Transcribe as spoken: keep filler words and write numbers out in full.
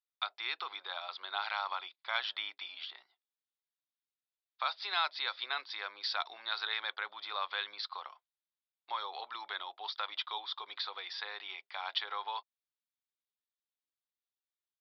A tieto videá sme nahrávali každý týždeň. Fascinácia financiami sa u mňa zrejme prebudila veľmi skoro. Mojou obľúbenou postavičkou z komiksovej série Káčerovo